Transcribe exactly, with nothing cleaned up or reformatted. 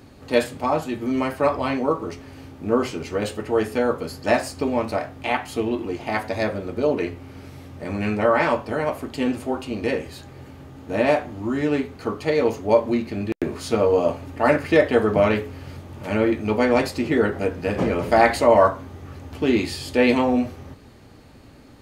tested positive in my frontline workers, nurses, respiratory therapists. That's the ones I absolutely have to have in the building. And when they're out, they're out for ten to fourteen days. That really curtails what we can do. So uh, trying to protect everybody. I know nobody likes to hear it, but that, you know, the facts are, please stay home.